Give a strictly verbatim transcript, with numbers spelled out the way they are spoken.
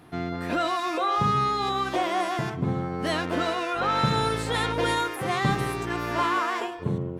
Corroded, their corrosion will testify